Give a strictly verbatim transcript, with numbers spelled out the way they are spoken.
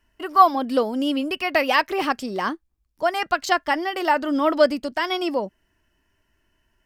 ತಿರ್ಗೋ ಮೊದ್ಲು ನೀವ್ ಇಂಡಿಕೇಟರ್ ಯಾಕ್ರೀ ಹಾಕ್ಲಿಲ್ಲ? ಕೊನೇ ಪಕ್ಷ ಕನ್ನಡಿಲಾದ್ರೂ ನೋಡ್ಬೋದಿತ್ತು ತಾನೇ ನೀವು?